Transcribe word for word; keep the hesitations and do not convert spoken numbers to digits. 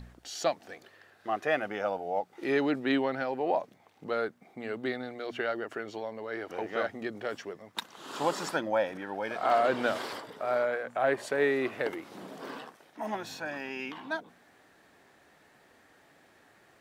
something. Montana would be a hell of a walk. It would be one hell of a walk. But, you know, being in the military, I've got friends along the way. Hopefully I can get in touch with them. So what's this thing weigh? Have you ever weighed it? Uh, no. Uh, I say heavy. I'm going to say, not